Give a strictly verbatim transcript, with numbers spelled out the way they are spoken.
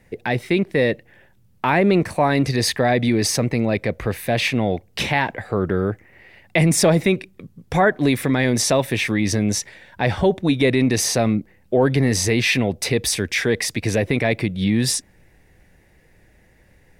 I think that I'm inclined to describe you as something like a professional cat herder. And so I think partly for my own selfish reasons, I hope we get into some organizational tips or tricks because I think I could use